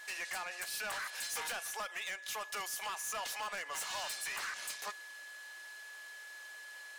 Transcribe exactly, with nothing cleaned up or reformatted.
you got on your shelf. So just let me introduce myself. My name is Humpty.